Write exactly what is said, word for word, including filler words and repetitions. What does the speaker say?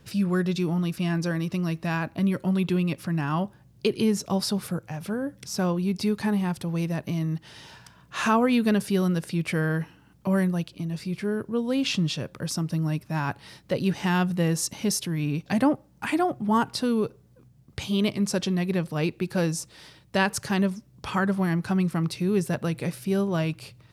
if you were to do OnlyFans or anything like that, and you're only doing it for now, it is also forever. So you do kind of have to weigh that in. How are you going to feel in the future, or in like in a future relationship or something like that, that you have this history? I don't, I don't want to paint it in such a negative light, because that's kind of part of where I'm coming from too, is that like, I feel like